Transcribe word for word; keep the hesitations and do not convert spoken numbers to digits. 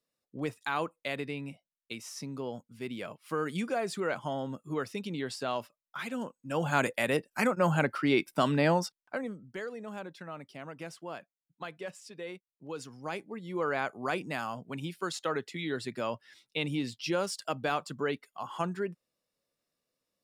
without editing a single video. For you guys who are at home, who are thinking to yourself, I don't know how to edit. I don't know how to create thumbnails. I don't even barely know how to turn on a camera. Guess what? My guest today was right where you are at right now when he first started two years ago, and he is just about to break one hundred